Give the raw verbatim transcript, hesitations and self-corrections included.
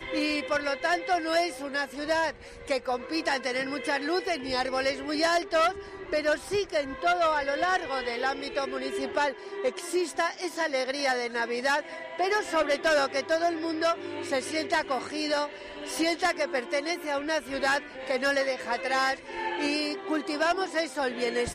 Y por lo tanto no es una ciudad que compita en tener muchas luces ni árboles muy altos, pero sí que en todo a lo largo del ámbito municipal exista esa alegría de Navidad, pero sobre todo que todo el mundo se sienta acogido, sienta que pertenece a una ciudad que no le deja atrás y cultivamos eso, el bienestar.